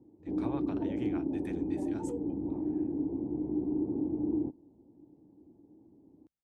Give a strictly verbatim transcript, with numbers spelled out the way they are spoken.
で川から湯気が出てるんですよ、あそこ。